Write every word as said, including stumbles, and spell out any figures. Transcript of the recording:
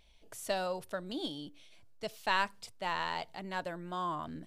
So for me, the fact that another mom